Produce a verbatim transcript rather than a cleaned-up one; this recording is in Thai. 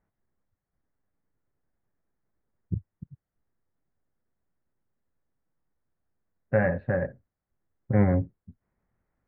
ใช่ใช่อืม